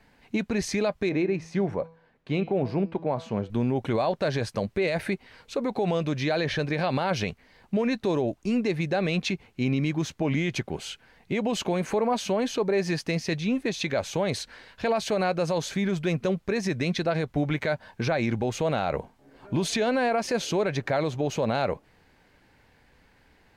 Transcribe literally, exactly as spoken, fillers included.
e Priscila Pereira e Silva, que em conjunto com ações do Núcleo Alta Gestão P F, sob o comando de Alexandre Ramagem, monitorou indevidamente inimigos políticos e buscou informações sobre a existência de investigações relacionadas aos filhos do então presidente da República, Jair Bolsonaro. Luciana era assessora de Carlos Bolsonaro